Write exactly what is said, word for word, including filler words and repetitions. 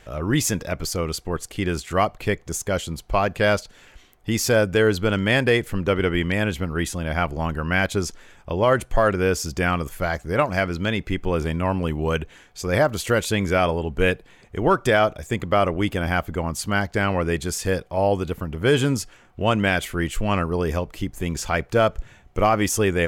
a recent episode of Sportskeeda's Dropkick Discussions podcast. He said there has been a mandate from W W E management recently to have longer matches. A large part of this is down to the fact that they don't have as many people as they normally would, so they have to stretch things out a little bit. It worked out, I think, about a week and a half ago on SmackDown, where they just hit all the different divisions, one match for each one. It really helped keep things hyped up, but obviously they